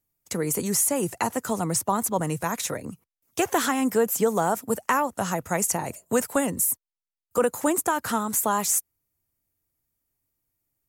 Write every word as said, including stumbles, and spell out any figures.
factories that use safe, ethical, and responsible manufacturing. Get the high-end goods you'll love without the high price tag with Quince. Go to quince dot com slash